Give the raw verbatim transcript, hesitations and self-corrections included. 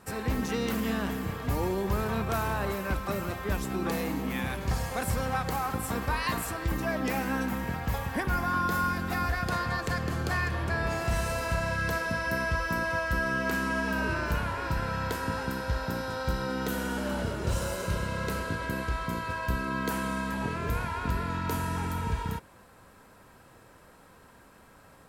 Se l'ingegna, oh me ne vai in attorno più a Sturegna, perso la forza, perso l'ingegna, e me voglio rimanere seccando.